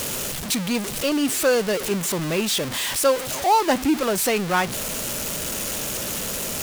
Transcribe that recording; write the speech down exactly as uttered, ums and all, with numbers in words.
to give any further information. So all that people are saying right